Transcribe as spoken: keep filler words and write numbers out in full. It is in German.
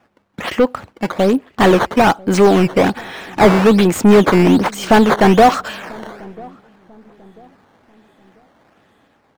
Schluck, okay, alles klar, so ungefähr. Also so ging es mir zumindest. Ich fand es dann doch